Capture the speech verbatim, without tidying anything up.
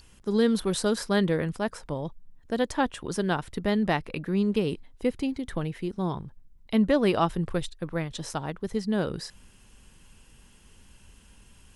The limbs were so slender and flexible that a touch was enough to bend back a green gate fifteen to twenty feet long, and Billy often pushed a branch aside with his nose.